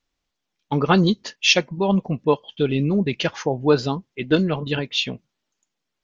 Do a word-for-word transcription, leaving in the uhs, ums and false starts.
En granit, chaque borne comporte les noms des carrefours voisins et donne leur direction.